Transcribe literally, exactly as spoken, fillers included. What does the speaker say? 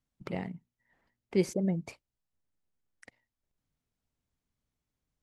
cumpleaños, tristemente.